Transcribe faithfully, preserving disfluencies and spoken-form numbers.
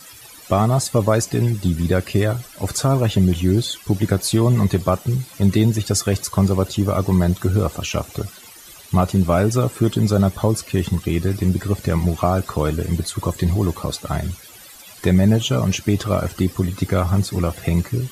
Barnas verweist in Die Wiederkehr auf zahlreiche Milieus, Publikationen und Debatten, in denen sich das rechtskonservative Argument Gehör verschaffte. Martin Walser führt in seiner Paulskirchenrede den Begriff der Moralkeule in Bezug auf den Holocaust ein. Der Manager und spätere AfD-Politiker Hans-Olaf Henkel